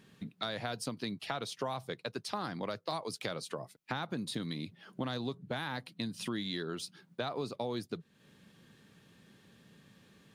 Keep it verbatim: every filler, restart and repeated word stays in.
I had something catastrophic at the time, what I thought was catastrophic, happened to me. When I look back in three years, that was always the